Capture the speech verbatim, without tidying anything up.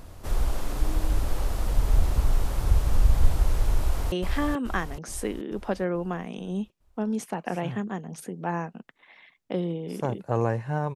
ห้ามอ่านหนังสือ พอจะรู้ไหม ว่ามีสัตว์อะไร สั ห้า ต มอ่านหนังสือบ้าง เอ สัต อ ว์อะไรห้าม